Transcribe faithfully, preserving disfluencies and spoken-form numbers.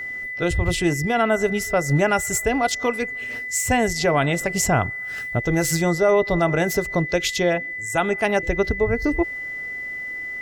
To już po prostu jest zmiana nazewnictwa, zmiana systemu, aczkolwiek sens działania jest taki sam. Natomiast związało to nam ręce w kontekście zamykania tego typu obiektów.